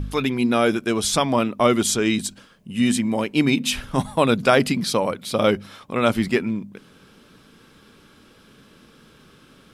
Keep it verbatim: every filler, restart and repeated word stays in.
letting me know that there was someone overseas using my image on a dating site. So I don't know if he's getting